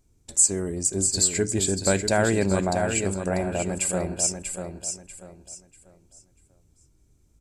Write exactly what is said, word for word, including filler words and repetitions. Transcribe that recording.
The series is distributed by Darian Ramage of Brain Damage Films.